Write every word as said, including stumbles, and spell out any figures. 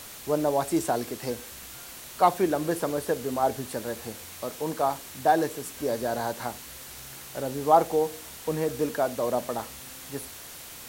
वह नवासी साल के थे। काफ़ी लंबे समय से बीमार भी चल रहे थे और उनका डायलिसिस किया जा रहा था। रविवार को उन्हें दिल का दौरा पड़ा, जिस